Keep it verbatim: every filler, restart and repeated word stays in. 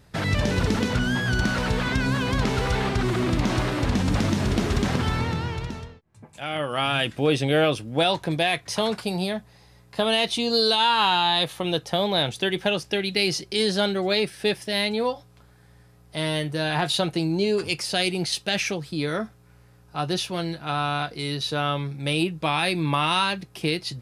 All right, boys and girls, welcome back. Tone King here, coming at you live from the Tone Lounge. thirty Pedals, thirty Days is underway, fifth annual. And I uh, have something new, exciting, special here. Uh, this one uh, is um, made by Mod Kits.